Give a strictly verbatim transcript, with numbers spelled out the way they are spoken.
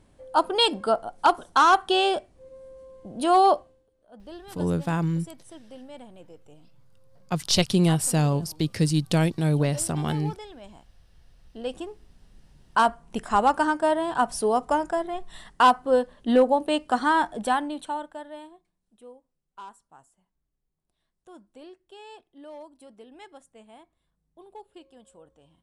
अपने अब आपके जो दिल में full of um सिर्फ दिल में रहने देते हैं, of checking ourselves because you don't know where someone दिल में है, लेकिन आप दिखावा कहाँ कर रहे हैं, आप शो ऑफ कहाँ कर रहे हैं, आप लोगों पे कहाँ जान न्यौछावर कर रहे हैं जो आसपास है। तो दिल के लोग जो दिल में बसते हैं उनको फिर क्यों छोड़ते हैं?